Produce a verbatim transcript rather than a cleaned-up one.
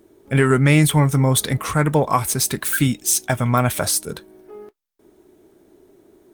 and it remains one of the most incredible artistic feats ever manifested.